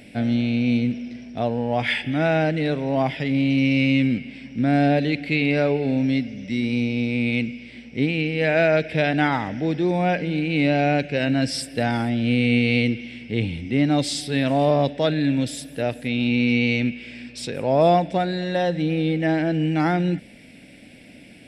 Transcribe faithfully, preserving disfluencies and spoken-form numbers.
آمين. الرحمن الرحيم مالك يوم الدين إياك نعبد وإياك نستعين اهدنا الصراط المستقيم صراط الذين أنعمت